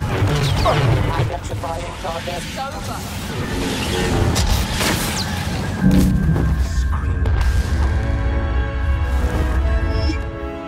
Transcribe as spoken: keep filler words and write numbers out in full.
Identifying target. Over. Scream.